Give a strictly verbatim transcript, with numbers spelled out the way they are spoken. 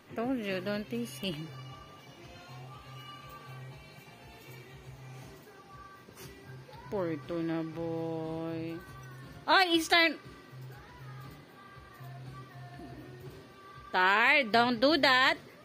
Told you, don't tease him. Porto na boy. Oh, it's time. Tar, don't do that.